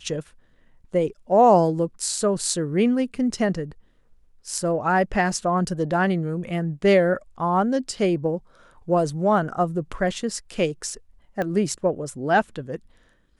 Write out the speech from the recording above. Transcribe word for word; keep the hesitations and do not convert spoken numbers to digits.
mischief, they all looked so serenely contented. So I passed on to the dining room, and there on the table was one of the precious cakes, at least what was left of it.